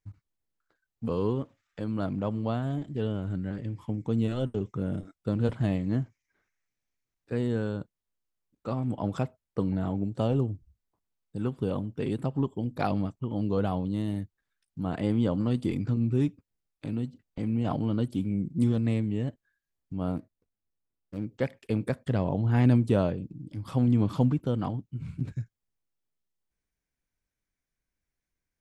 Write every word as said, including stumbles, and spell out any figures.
Bữa em làm đông quá cho nên là thành ra em không có nhớ được ờ, tên khách hàng á. Cái ờ, có một ông khách tuần nào cũng tới luôn. Thì lúc thì ông tỉa tóc, lúc ông cạo mặt, lúc ông gội đầu nha. Mà em với ông nói chuyện thân thiết. Em nói em với ông là nói chuyện như anh em vậy á. Mà em cắt em cắt cái đầu ông hai năm trời em không, nhưng mà không biết tên ổng.